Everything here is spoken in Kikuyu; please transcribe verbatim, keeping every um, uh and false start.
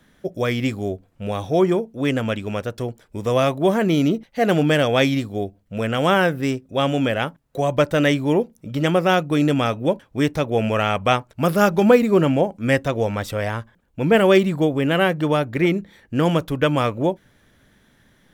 wa irigũ. Mwaha ũyũ wĩna marigũ matatũ. Thutha waguo hanini hena mũmera wa irigũ. Mwena wa thĩ wa mũmera kwambata na igũrũ nginya mathangũ-inĩ maguo wĩtagwo mũramba. Mathangũ ma irigũ namo metagwo macoya. Mũmera wa irigũ wĩna rangi wa green no matunda maguo